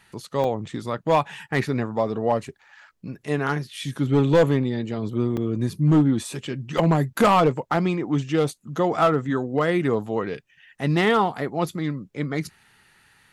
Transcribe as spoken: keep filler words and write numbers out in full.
the skull, and she's like, well, I actually never bothered to watch it. And I, she goes, "We love Indiana Jones." And this movie was such a, oh my god! If, I mean, it was just go out of your way to avoid it. And now it wants me, it makes